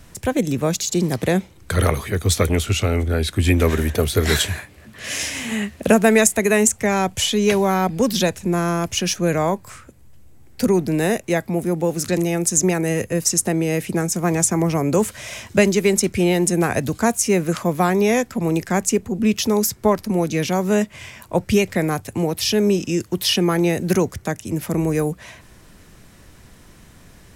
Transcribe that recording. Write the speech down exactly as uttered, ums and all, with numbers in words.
Sprawiedliwość, dzień dobry. Karaluch, jak ostatnio słyszałem w Gdańsku. Dzień dobry, witam serdecznie. Rada Miasta Gdańska przyjęła budżet na przyszły rok. Trudny, jak mówią, bo uwzględniający zmiany w systemie finansowania samorządów. Będzie więcej pieniędzy na edukację, wychowanie, komunikację publiczną, sport młodzieżowy, opiekę nad młodszymi i utrzymanie dróg. Tak informują